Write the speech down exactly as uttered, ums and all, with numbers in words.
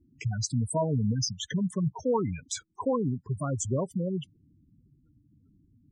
Cast and the following message come from Corient. Corient provides wealth management